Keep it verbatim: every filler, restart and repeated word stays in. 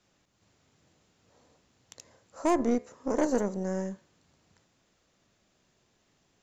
хабиб разрывная